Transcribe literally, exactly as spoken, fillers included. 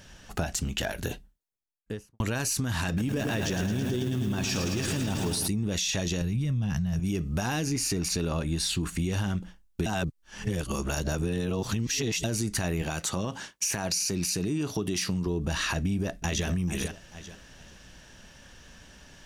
صحبت می‌کرده. اسم رسم حبیب عجمی بین مشایخ نخستین و شجره معنوی بعضی سلسله‌های صوفیه هم به اقابردوه رخیم شش از این طریقت‌ها سرسلسله خودشون رو به حبیب عجمی میره.